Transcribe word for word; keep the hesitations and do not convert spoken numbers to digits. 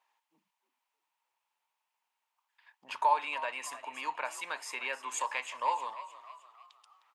De qual linha? Da linha cinco mil pra cima, que seria do soquete novo?